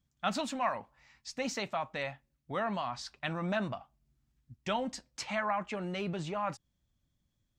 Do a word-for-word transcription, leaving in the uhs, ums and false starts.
Until tomorrow, stay safe out there, wear a mask, and remember, don't tear out your neighbor's yards.